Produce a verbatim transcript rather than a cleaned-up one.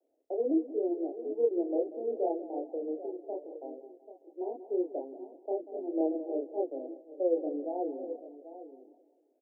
Any sin that hinders the emotionally gratified submission sacrifice does not prove that, such an momentary pleasure, there is any value.